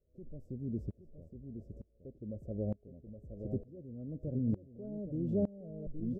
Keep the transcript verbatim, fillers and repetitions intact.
Que pensez-vous de cette histoire? Faites-le moi savoir en commentaire. Cet épisode est maintenant terminé. Quoi déjà? Oui,